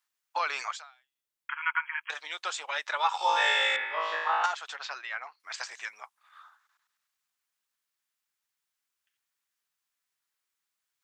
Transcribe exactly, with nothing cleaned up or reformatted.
Polling, o sea, en una cantidad de tres minutos igual hay trabajo de dos semanas, ocho horas al día, ¿no? Me estás diciendo.